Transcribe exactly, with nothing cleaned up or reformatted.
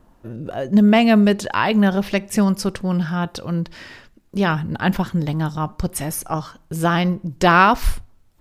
eine Menge mit eigener Reflexion zu tun hat und ja, einfach ein längerer Prozess auch sein darf